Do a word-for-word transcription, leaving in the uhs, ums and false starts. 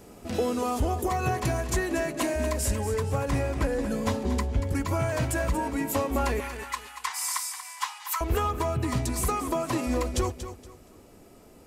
From nobody to somebody, oh,